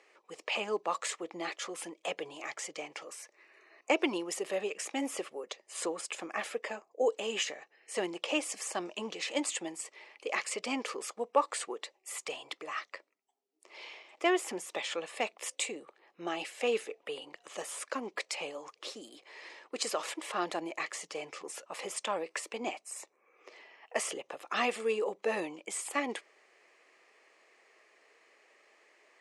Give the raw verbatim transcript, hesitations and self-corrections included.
with pale boxwood naturals and ebony accidentals. Ebony was a very expensive wood, sourced from Africa or Asia, so in the case of some English instruments, the accidentals were boxwood, stained black. There are some special effects too, my favourite being the skunk tail key, which is often found on the accidentals of historic spinets. A slip of ivory or bone is sandwiched